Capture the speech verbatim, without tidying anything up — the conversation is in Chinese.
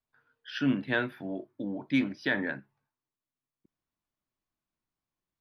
顺天府武定县人。